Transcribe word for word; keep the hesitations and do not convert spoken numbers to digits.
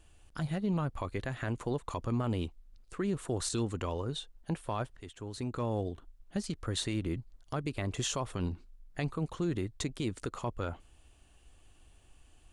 I had in my pocket a handful of copper money, three or four silver dollars, and five pistols in gold. As he proceeded, I began to soften, and concluded to give the copper.